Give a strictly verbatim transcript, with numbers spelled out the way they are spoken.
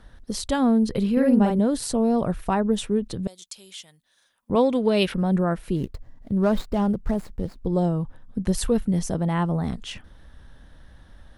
The stones, adhering by no soil or fibrous roots of vegetation, rolled away from under our feet and rushed down the precipice below with the swiftness of an avalanche.